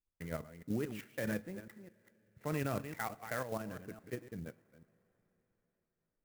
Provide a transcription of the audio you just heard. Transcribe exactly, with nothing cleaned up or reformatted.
up, which, and I think, funny enough, Carolina could fit in this.